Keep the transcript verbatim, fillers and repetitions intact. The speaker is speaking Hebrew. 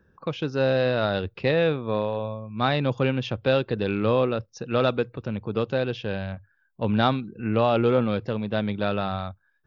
או שזה ההרכב, או מה היינו יכולים לשפר כדי לא, לצ... לא לאבד פה את הנקודות האלה, שאומנם לא עלו לנו יותר מדי בגלל